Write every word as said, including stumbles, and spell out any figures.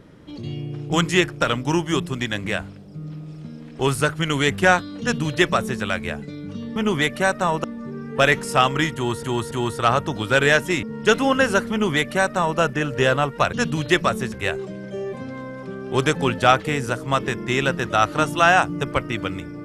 ਉਂਝ ਇੱਕ ਧਰਮਗੁਰੂ ਵੀ ਉੱਥੋਂ ਦੀ ਲੰਘਿਆ। ਉਸ ਜ਼ਖਮੀ ਨੂੰ ਵੇਖਿਆ ਤੇ ਦੂਜੇ ਪਾਸੇ ਚਲਾ ਗਿਆ। ਮੈਨੂੰ ਵੇਖਿਆ ਤਾਂ ਉਹਦਾ ਪਰ ਇੱਕ ਸਾਮਰੀ ਜੋਸ ਜੋਸ ਜੋਸ ਰਾਹ ਤੋਂ ਗੁਜ਼ਰ ਰਿਹਾ ਸੀ। ਜਦੋਂ ਉਹਨੇ ਜ਼ਖਮੀ ਨੂੰ ਵੇਖਿਆ ਤਾਂ ਉਹਦਾ ਦਿਲ ਦਇਆ ਨਾਲ ਭਰ ਕੇ ਦੂਜੇ ਪਾਸੇ ਚ ਗਿਆ। ਉਹਦੇ ਕੋਲ ਜਾ ਕੇ ਜ਼ਖਮਾਂ ਤੇ ਤੇਲ ਅਤੇ ਦਾਖਰਸ ਲਾਇਆ ਤੇ ਪੱਟੀ ਬੰਨੀ।